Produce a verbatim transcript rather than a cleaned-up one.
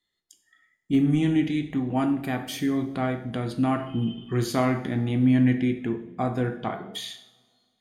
Immunity to one capsule type does not result in immunity to other types.